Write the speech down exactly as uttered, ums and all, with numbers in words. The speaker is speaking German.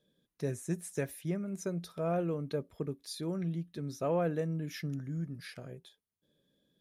Der Sitz der Firmenzentrale und der Produktion liegt im sauerländischen Lüdenscheid.